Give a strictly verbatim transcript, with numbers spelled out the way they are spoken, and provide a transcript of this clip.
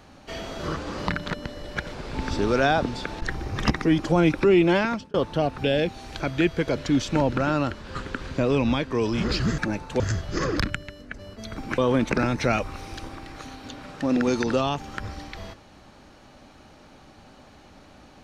See what happens. three twenty-three now, still top day. I did pick up two small brown, that little micro leech, like twelve inch brown trout. One wiggled off.